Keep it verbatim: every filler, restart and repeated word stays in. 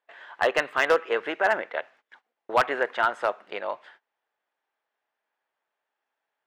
I can find out every parameter. What is the chance of, you know,